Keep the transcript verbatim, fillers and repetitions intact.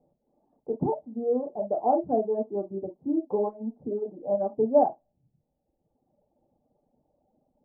The tax bill and the oil prices will be the key going till the end of the year.